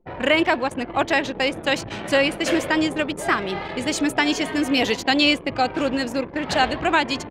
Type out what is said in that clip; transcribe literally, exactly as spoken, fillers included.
rękach, własnych oczach, że to jest coś, co jesteśmy w stanie zrobić sami. Jesteśmy w stanie się z tym zmierzyć. To nie jest tylko trudny wzór, który trzeba wyprowadzić,